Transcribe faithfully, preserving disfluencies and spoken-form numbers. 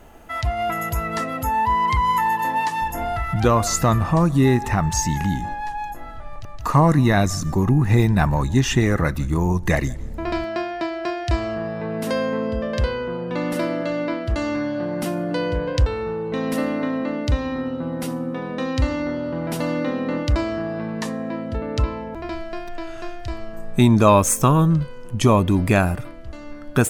داستان‌های تمثیلی، کاری از گروه نمایش رادیو دری. این داستان جادوگر، قسمت